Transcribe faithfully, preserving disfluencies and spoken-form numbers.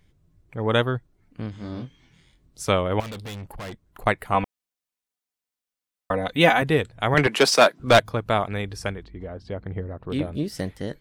or whatever. Mm-hmm. So it wound up being quite quite common. Yeah, I did. I wanted to just that, that clip out and I need to send it to you guys so y'all can hear it after we're you, done. You sent it.